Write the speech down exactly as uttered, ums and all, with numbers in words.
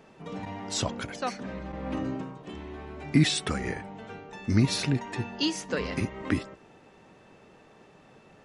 Sokrat. Sokrat. Isto je misliti. Isto je i biti.